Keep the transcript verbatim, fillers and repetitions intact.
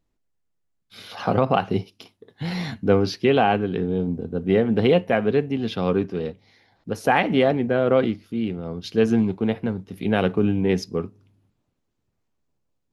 حرام عليك. ده مشكلة عادل إمام، ده ده بيعمل، ده هي التعبيرات دي اللي شهرته يعني. بس عادي يعني، ده رأيك فيه، ما مش لازم نكون احنا متفقين على كل الناس برضه.